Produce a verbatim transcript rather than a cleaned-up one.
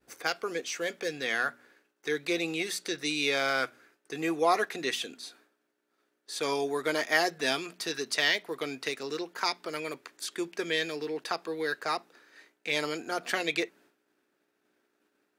peppermint shrimp in there, they're getting used to the uh, the new water conditions. So we're going to add them to the tank. We're going to take a little cup and I'm going to scoop them in, a little Tupperware cup. And I'm not trying to get